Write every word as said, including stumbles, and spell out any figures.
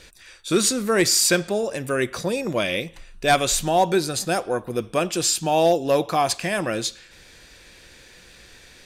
So this is a very simple and very clean way to have a small business network with a bunch of small, low-cost cameras